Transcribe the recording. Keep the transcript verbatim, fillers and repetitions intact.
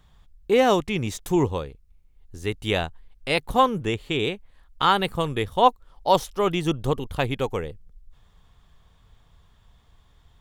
এয়া অতি নিষ্ঠুৰ হয় যেতিয়া এখন দেশে আন এখন দেশক অস্ত্ৰ দি যুদ্ধত উৎসাহিত কৰে।